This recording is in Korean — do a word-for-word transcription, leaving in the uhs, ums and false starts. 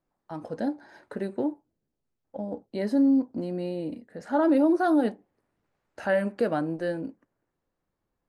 않거든. 그리고 어 예수님이 그 사람의 형상을 닮게 만든